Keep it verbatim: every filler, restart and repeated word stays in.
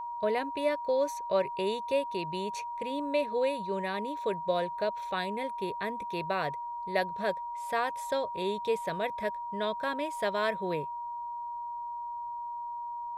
Olympiacos और AEK के बीच cream में हुए यूनानी फ़ुटबॉल कप फ़ाइनल के अंत के बाद, लगभग सात सौ एईके समर्थक नौका में सवार हुए।